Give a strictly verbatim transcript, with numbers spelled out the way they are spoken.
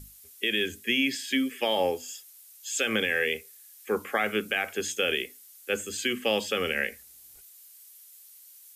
It is the Sioux Falls Seminary for private Baptist study. That's the Sioux Falls Seminary.